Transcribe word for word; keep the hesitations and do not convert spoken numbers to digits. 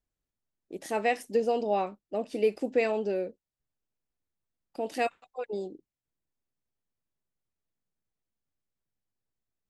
Il traverse deux endroits, donc il est coupé en deux. Contrairement, il-